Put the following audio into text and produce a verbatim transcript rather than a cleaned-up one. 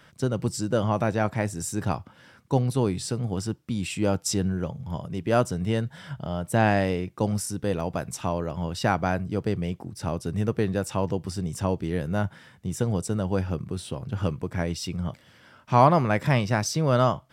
真的不值得哈，大家要开始思考。工作与生活是必须要兼容哈，你不要整天呃在公司被老板操，然后下班又被美股操，整天都被人家操，都不是你操别人，那你生活真的会很不爽，就很不开心哈。好，那我们来看一下新闻哦。